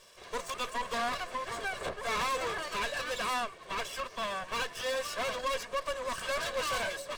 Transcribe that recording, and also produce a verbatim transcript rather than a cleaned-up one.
ترفض الفوضى، التعاون مع الامن العام، مع الشرطه، مع الجيش، هذا واجب وطني واخلاقي وشرعي.